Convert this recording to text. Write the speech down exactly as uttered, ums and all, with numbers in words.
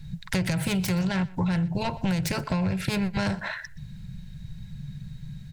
kể cả phim chiếu rạp của Hàn Quốc ngày trước có cái phim uh,